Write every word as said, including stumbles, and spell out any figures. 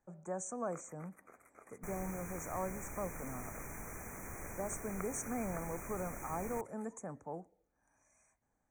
of desolation that Daniel has already spoken of. That's when this man will put an idol in the temple